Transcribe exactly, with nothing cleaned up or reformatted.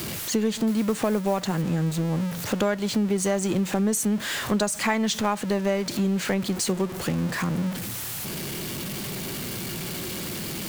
Sie richten liebevolle Worte an ihren Sohn, verdeutlichen, wie sehr sie ihn vermissen und dass keine Strafe der Welt ihn Frankie zurückbringen kann.